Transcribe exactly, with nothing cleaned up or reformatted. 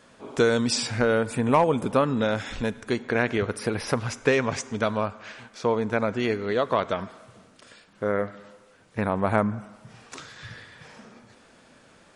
Mis siin lauldud on, need kõik räägivad sellest samast teemast, mida ma soovin täna teiega jagada. Enam-vähem.